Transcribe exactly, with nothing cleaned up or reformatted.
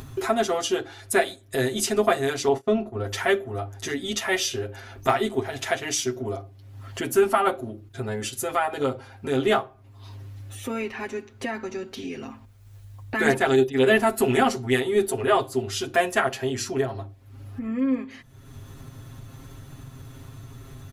他那时候是在呃一千多块钱的时候分股了，拆股了，就是一拆十，把一股开始拆成十股了，就增发了股，相当于是增发那个那个量，所以它就价格就低了。对，价格就低了，但是它总量是不变，因为总量总是单价乘以数量嘛。嗯。